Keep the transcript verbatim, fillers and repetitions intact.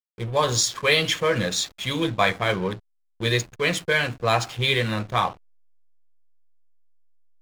It was a strange furnace, fueled by firewood, with a transparent flask hidden on top.